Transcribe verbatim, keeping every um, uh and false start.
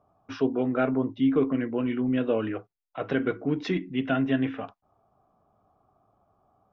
Col suo buon garbo antico e con i buoni lumi ad olio, a tre beccucci di tanti anni fa.